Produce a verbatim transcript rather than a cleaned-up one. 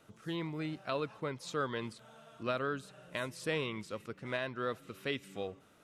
supremely eloquent sermons, letters, and sayings of the commander of the faithful,